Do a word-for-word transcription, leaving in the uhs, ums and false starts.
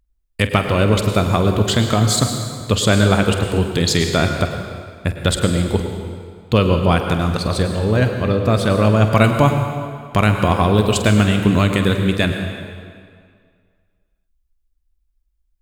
epätoivosta tämän hallituksen kanssa. Tuossa ennen lähetystä puhuttiin siitä, että, että pitäisikö niinku toivoa vaan, että ne antaisi asian olla ja odotetaan seuraavaa ja parempaa, parempaa hallitusta. En mä niin kuin oikein tiedä, miten